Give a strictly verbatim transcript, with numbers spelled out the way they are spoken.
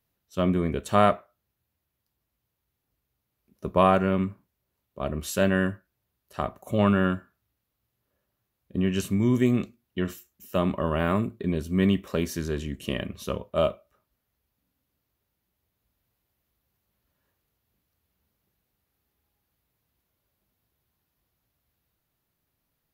So I'm doing the top, the bottom, bottom center, top corner, and you're just moving your thumb around in as many places as you can. So up,